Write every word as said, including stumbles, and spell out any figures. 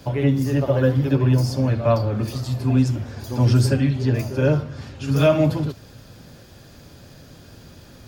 Organisé par la ville de Briançon et par l'Office du tourisme, dont je salue le directeur. Je voudrais à mon tour